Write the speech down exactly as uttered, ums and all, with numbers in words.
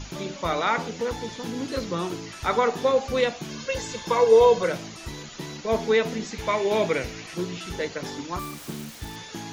de falar que foi a produção de muitas mãos. Agora, qual foi a principal obra? Qual foi a principal obra do Distrito da Itacima?